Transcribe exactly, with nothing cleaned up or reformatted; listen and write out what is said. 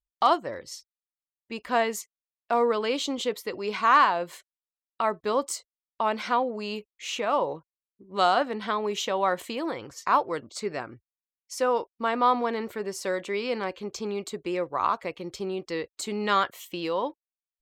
others, because our relationships that we have are built on how we show love and how we show our feelings outward to them. So my mom went in for the surgery, and I continued to be a rock. I continued to, to not feel